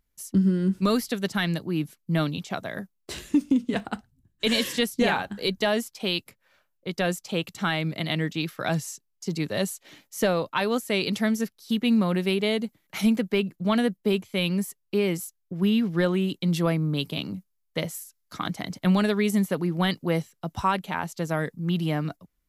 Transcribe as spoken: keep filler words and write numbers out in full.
mm-hmm. most of the time that we've known each other. Yeah. And it's just, yeah. yeah, it does take, it does take time and energy for us to do this. So I will say in terms of keeping motivated, I think the big, one of the big things is we really enjoy making this content. And one of the reasons that we went with a podcast as our medium,